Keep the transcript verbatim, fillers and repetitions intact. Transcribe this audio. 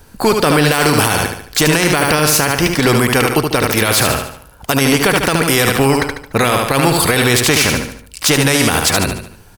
को तमिलनाडु भाग चेन्नईबाट साठी किलोमिटर उत्तरतिर छ अनि निकटतम एयरपोर्ट र प्रमुख रेलवे स्टेशन चेन्नईमा छन्।